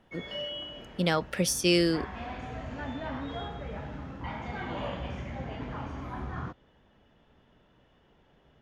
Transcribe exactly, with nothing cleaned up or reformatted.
you know, pursue